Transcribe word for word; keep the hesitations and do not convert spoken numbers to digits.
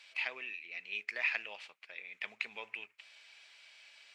تحاول يعني إيه تلاقي حل وسط، يعني أنت ممكن برضه